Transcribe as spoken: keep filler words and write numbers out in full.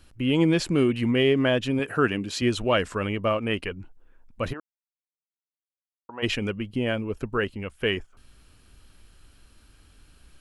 Being in this mood, you may imagine it hurt him to see his wife running about naked. But here is information that began with the breaking of faith.